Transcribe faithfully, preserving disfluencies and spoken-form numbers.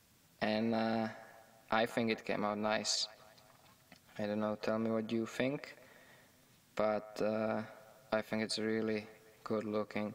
and uh, I think it came out nice. I don't know, tell me what you think, but uh, I think it's really good looking.